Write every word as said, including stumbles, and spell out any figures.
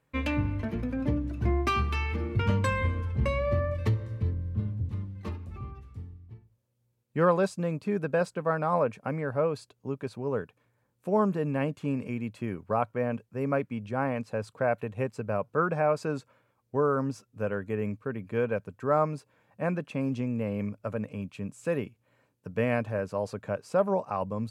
You're listening to The Best of Our Knowledge. I'm your host, Lucas Willard. Formed in nineteen eighty-two, rock band They Might Be Giants has crafted hits about birdhouses, worms that are getting pretty good at the drums, and the changing name of an ancient city. The band has also cut several albums